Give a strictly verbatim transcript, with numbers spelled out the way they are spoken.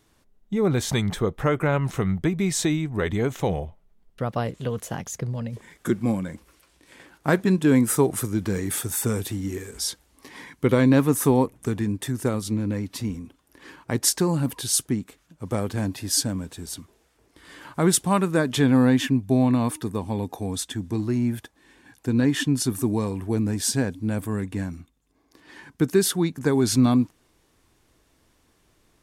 You are listening to a programme from B B C Radio four. Rabbi Lord Sachs, good morning. Good morning. I've been doing Thought for the Day for thirty years, but I never thought that in two thousand eighteen I'd still have to speak about anti-Semitism. I was part of that generation born after the Holocaust who believed the nations of the world when they said never again. But this week there was an un-